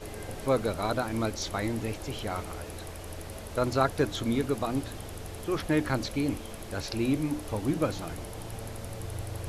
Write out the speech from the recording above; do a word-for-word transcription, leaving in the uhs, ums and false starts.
war gerade einmal zweiundsechzig Jahre alt. Dann sagte er zu mir gewandt, so schnell kann's gehen, das Leben vorüber sein.